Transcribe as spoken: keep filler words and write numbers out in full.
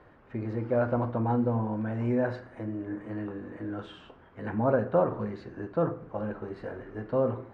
Fíjese que ahora estamos tomando medidas en, en, el, en, los, en las moras de todos los judici- de todos los poderes judiciales, de todos los